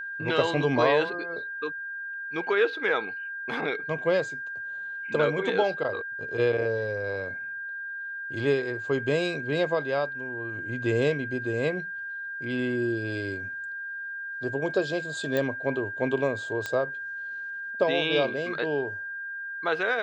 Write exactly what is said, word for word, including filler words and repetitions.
Invocação não, não do Mal. Conheço, não conheço mesmo. Não conhece? Então é Não muito bom, conheço. cara. É, Ele foi bem, bem avaliado no I D M, B D M e levou muita gente no cinema quando, quando lançou, sabe? Então vamos ver, Sim, além mas, do. mas é,